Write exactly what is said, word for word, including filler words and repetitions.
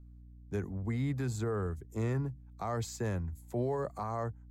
that we deserve in our sin for our